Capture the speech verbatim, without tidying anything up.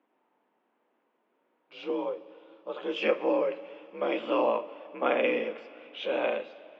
джой отключи пульт мейзу эм икс шесть